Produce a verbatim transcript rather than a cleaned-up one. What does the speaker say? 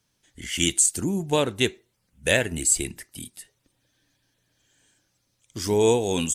жетістіру бар деп бәріне сендік дейді. Жоқ,